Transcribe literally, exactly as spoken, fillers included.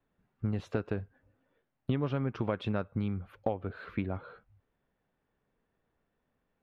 Niestety, nie możemy czuwać nad nim w owych chwilach.